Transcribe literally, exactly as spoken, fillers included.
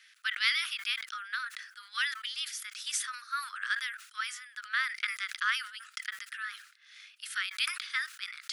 But whether he did or not, the world believes that he somehow or other poisoned the man and that I winked at the crime. If I didn't help in it,